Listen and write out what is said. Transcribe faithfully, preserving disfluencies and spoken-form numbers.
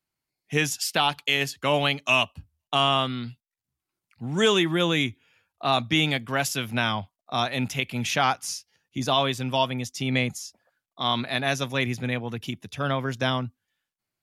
his stock is going up. Um, really, really uh, being aggressive now uh, and taking shots. He's always involving his teammates. Um, and as of late, he's been able to keep the turnovers down.